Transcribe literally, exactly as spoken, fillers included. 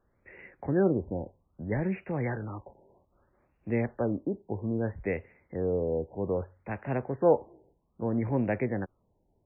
このようにですね、やる人はやるなと。で、やっぱり一歩踏み出して、えー、行動したからこそ、日本だけじゃなく